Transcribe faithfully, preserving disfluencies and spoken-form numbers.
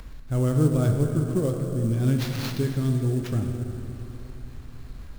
However, by hook or crook, we managed to stick on Gold Trout.